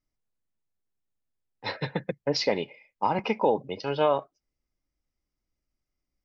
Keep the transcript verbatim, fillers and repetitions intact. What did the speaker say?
確かに、あれ結構めちゃめちゃ、